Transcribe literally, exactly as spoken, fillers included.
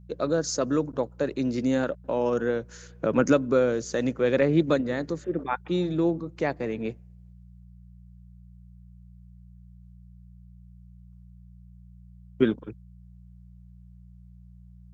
अगर सब लोग डॉक्टर इंजीनियर और अ, मतलब अ, सैनिक वगैरह ही बन जाएं तो फिर बाकी लोग क्या करेंगे? बिल्कुल।